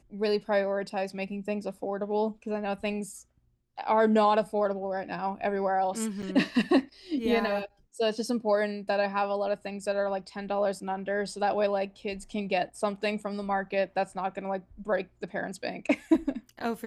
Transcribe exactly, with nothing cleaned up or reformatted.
really prioritize making things affordable, because I know things are not affordable right now everywhere else. Mm-hmm. Yeah. You know, so it's just important that I have a lot of things that are like ten dollars and under, so that way like kids can get something from the market that's not gonna like break the parents' bank. Oh, for